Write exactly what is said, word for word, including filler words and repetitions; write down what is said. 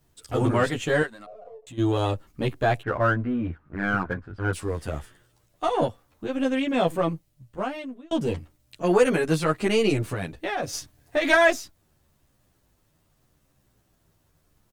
of the market share, and then to uh, make back your R and D. Yeah, that's real tough. Oh, we have another email from Brian Wielden. Oh, wait a minute. This is our Canadian friend. Yes. Hey, guys.